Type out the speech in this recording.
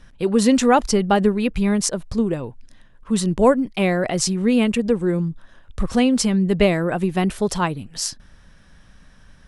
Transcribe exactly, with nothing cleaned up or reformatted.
It was interrupted by the reappearance of Pluto, whose important air as he re-entered the room proclaimed him the bearer of eventful tidings.